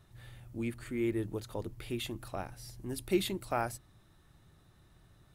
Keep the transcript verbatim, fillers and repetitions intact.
we've created what's called a patient class. And this patient class